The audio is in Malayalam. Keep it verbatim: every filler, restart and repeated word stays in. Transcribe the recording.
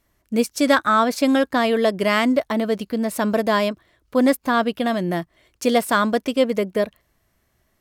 നിശ്ചിത ആവശ്യങ്ങൾക്കായുള്ള ഗ്രാന്റ് അനുവദിക്കുന്ന സമ്പ്രദായം പുനഃസ്ഥാപിക്കണമെന്ന് ചില സാമ്പത്തിക വിദഗ്ധർ